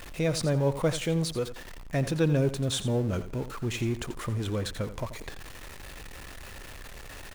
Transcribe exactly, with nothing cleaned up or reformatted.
He asked no more questions, but entered a note in a small notebook which he took from his waistcoat pocket.